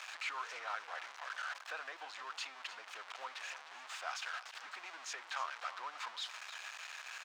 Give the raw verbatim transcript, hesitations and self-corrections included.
Secure A I writing partner that enables your team to make their point and move faster. You can even save time by going from